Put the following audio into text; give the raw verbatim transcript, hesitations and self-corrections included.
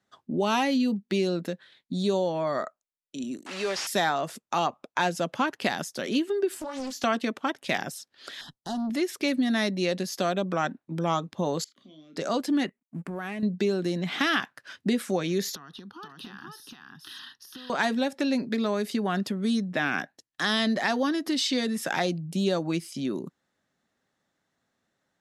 why you build your yourself up as a podcaster, even before you start your podcast. And this gave me an idea to start a blog, blog post, The Ultimate Brand Building Hack Before You Start Your Podcast. So I've left the link below if you want to read that. And I wanted to share this idea with you.